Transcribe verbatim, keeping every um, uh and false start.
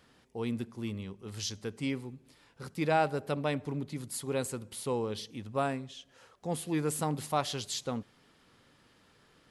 ou em declínio vegetativo, retirada também por motivo de segurança de pessoas e de bens, consolidação de faixas de gestão